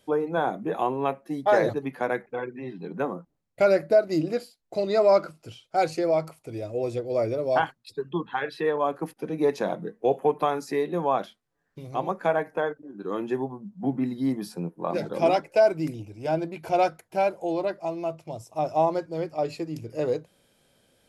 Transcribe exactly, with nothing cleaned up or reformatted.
Olayı ne abi? Anlattığı hikayede Aynen. bir karakter değildir, değil mi? Karakter değildir. Konuya vakıftır. Her şeye vakıftır yani. Olacak olaylara Heh, vakıf. işte dur, her şeye vakıftırı geç abi. O potansiyeli var. Hı hı. Ama karakter değildir. Önce bu bu bilgiyi bir Ya sınıflandıralım. karakter değildir. Yani bir karakter olarak anlatmaz. Ah- Ahmet, Mehmet, Ayşe değildir. Evet.